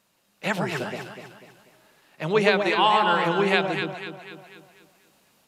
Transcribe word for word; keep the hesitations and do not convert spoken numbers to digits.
Everything. And we have the honor and we have the